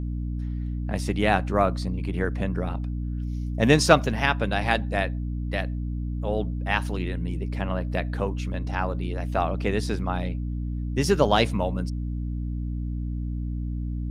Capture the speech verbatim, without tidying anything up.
And I said, yeah, drugs. And you could hear a pin drop. And then something happened. I had that that old athlete in me, that kind of like that coach mentality. I thought, okay, this is my, these are the life moments.